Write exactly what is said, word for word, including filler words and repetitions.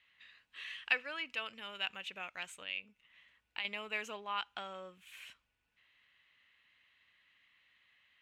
I really don't know that much about wrestling. I know there's a lot of